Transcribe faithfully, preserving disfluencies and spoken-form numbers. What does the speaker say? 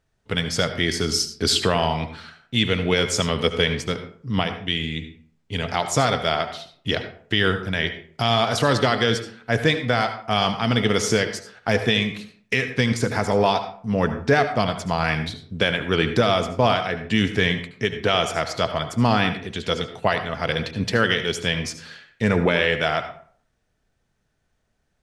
opening set piece is is strong, even with some of the things that might be, you know, outside of that. Yeah, Fear an eight. Uh, as far as God goes, I think that um, I'm going to give it a six. I think it thinks it has a lot more depth on its mind than it really does, but I do think it does have stuff on its mind. It just doesn't quite know how to in- interrogate those things in a way that